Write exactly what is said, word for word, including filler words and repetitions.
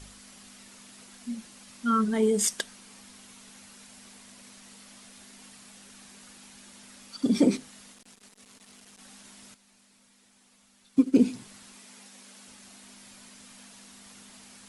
हाँ, हाईएस्ट।